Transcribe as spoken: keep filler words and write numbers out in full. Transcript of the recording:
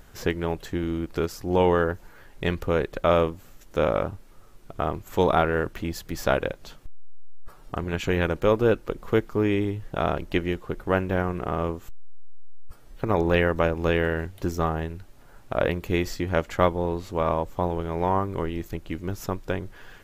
signal to this lower input of the um, full adder piece beside it. I'm going to show you how to build it, but quickly uh, give you a quick rundown of kind of layer by layer design uh, in case you have troubles while following along or you think you've missed something.